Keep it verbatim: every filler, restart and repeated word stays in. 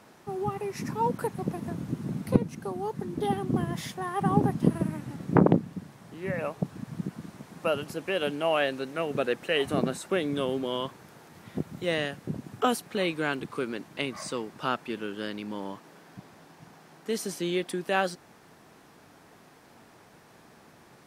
What he's talking about. Kids go up and down my slide all the time. Yeah, but it's a bit annoying that nobody plays on the swing no more. Yeah, us playground equipment ain't so popular anymore. This is the year two thousand.